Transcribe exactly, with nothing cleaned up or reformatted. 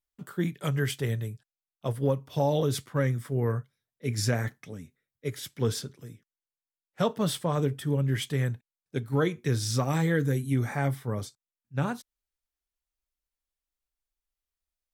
concrete understanding of what Paul is praying for exactly, explicitly. Help us, Father, to understand the great desire that you have for us, not